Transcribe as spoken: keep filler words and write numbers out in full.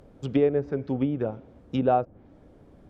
bienes en tu vida y las